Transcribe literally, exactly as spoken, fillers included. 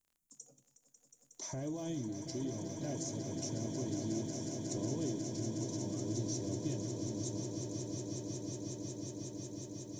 台湾语只有代词本身会依则谓之不同而进行变格运作。